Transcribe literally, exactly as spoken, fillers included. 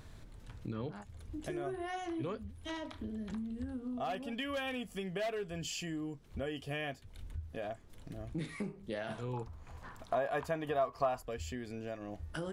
No. I know. You know what? I can do anything better than Shu. No, you can't. Yeah. No. Yeah. No. I, I tend to get outclassed by shoes in general. I like